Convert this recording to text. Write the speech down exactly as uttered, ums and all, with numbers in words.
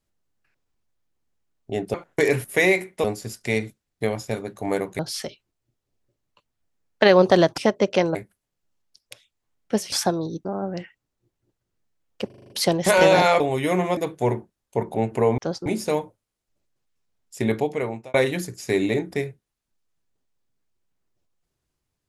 Y entonces, perfecto. Entonces, ¿qué, qué va a ser de comer o qué? No sé. Pregúntale a ti, fíjate que no. Pues sus amigos, ¿no? A ver qué opciones te dan. Ah, como yo no mando por, por Entonces, no. compromiso, si le puedo preguntar a ellos, excelente.